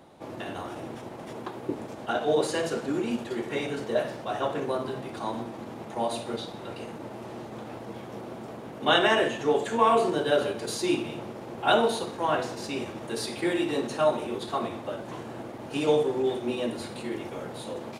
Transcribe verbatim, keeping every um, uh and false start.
and I. I owe a sense of duty to repay this debt by helping London become prosperous again. My manager drove two hours in the desert to see me. I was surprised to see him. The security didn't tell me he was coming, but he overruled me and the security guard. So